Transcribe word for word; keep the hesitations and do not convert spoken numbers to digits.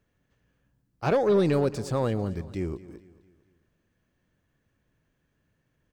I don't really know what to tell anyone to do.